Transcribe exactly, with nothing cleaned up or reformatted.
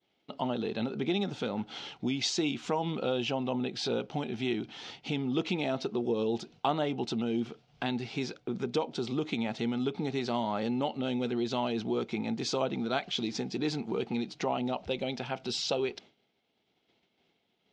eyelid. And at the beginning of the film, we see from uh, Jean-Dominique's uh, point of view, him looking out at the world, unable to move, and his the doctor's looking at him and looking at his eye and not knowing whether his eye is working and deciding that actually, since it isn't working and it's drying up, they're going to have to sew it